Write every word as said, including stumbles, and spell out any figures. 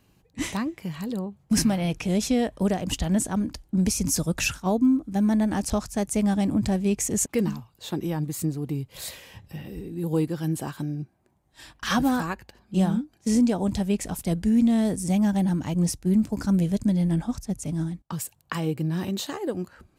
Danke, hallo. Muss man in der Kirche oder im Standesamt ein bisschen zurückschrauben, wenn man dann als Hochzeitssängerin unterwegs ist? Genau, schon eher ein bisschen so die, äh, die ruhigeren Sachen. Aber gefragt. Ja, mhm. Sie sind ja auch unterwegs auf der Bühne, Sängerinnen haben ein eigenes Bühnenprogramm. Wie wird man denn dann Hochzeitssängerin? Aus eigener Entscheidung.